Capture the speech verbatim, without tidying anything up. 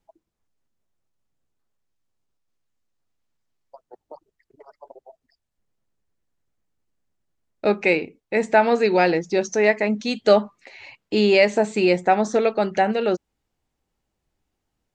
Ok, estamos iguales. Yo estoy acá en Quito y es así, estamos solo contando los